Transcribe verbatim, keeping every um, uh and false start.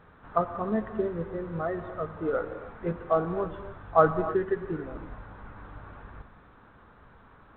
A comet came within miles of the Earth; it almost orbitated the Moon.